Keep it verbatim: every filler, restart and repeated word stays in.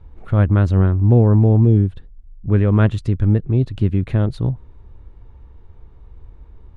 cried Mazarin, more and more moved. "Will your Majesty permit me to give you counsel?"